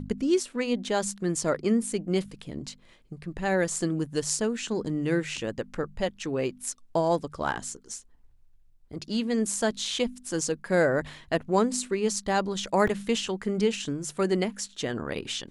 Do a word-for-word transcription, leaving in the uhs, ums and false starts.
but these readjustments are insignificant in comparison with the social inertia that perpetuates all the classes. And even such shifts as occur at once reestablish artificial conditions for the next generation.